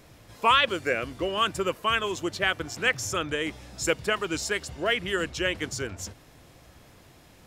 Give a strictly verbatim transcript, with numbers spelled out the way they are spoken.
Five of them go on to the finals, which happens next Sunday, September the sixth, right here at Jenkinson's.